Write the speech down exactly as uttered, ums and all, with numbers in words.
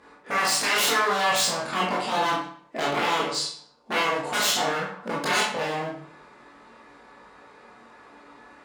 Her station laughs are complicated at ways, while the questioner, the black man,